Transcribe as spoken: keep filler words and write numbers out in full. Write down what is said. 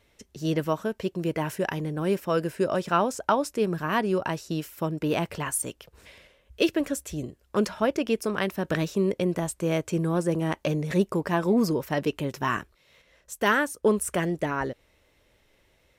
Jede Woche picken wir dafür eine neue Folge für euch raus aus dem Radioarchiv von B R Klassik. Ich bin Christine und heute geht es um ein Verbrechen, in das der Tenorsänger Enrico Caruso verwickelt war. Stars und Skandale.